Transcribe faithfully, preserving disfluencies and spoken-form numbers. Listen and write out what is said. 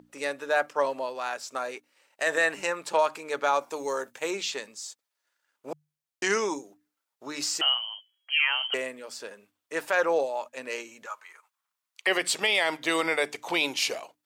at the end of that promo last night, and then him talking about the word patience, when do we see Danielson, if at all, in A E W? If it's me, I'm doing it at the Queen show.